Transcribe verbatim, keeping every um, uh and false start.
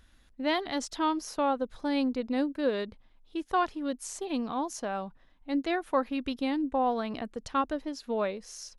Then, as Tom saw the playing did no good, he thought he would sing also, and therefore he began bawling at the top of his voice.